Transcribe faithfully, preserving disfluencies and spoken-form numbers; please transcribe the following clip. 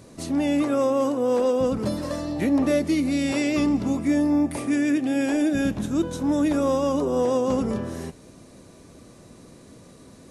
Tutmuyor, dün dediğin bugünkünü tutmuyor.